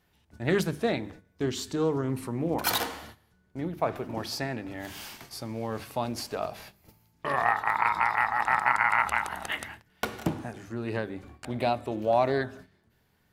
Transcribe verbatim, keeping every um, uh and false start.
And here's the thing, there's still room for more. I mean, we could probably put more sand in here, some more fun stuff. That's really heavy. We got the water